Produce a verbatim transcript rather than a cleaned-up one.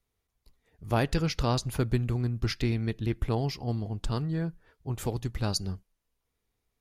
Weitere Straßenverbindungen bestehen mit Les Planches-en-Montagne und Fort-du-Quesne.